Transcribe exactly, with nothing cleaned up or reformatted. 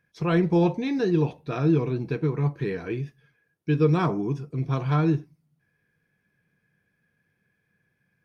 Tra ein bod ni'n aelodau o'r Undeb Ewropeaidd, bydd y nawdd yn parhau.